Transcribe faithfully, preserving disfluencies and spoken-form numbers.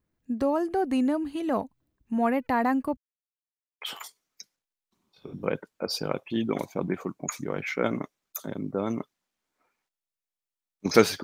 ᱫᱚᱞ ᱫᱚ ᱫᱤᱱᱟᱹᱢ ᱦᱤᱞᱳᱜ ᱢᱚᱬᱮ ᱴᱟᱲᱟᱝ ᱠᱚ Ça devrait être assez rapide. On va faire Default Configuration, I am done. Donc ça, c'est